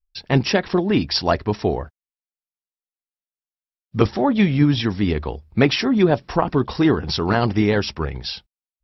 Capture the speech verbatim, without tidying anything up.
and check for leaks like before. Before you use your vehicle, make sure you have proper clearance around the air springs.